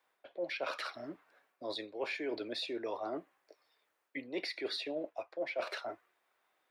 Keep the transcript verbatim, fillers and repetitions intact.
Pontchartrain, dans une brochure de Monsieur Laurin, une excursion à Pontchartrain.